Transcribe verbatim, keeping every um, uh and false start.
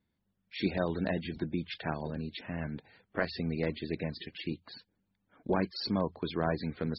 She held an edge of the beach towel in each hand, pressing the edges against her cheeks. White smoke was rising from the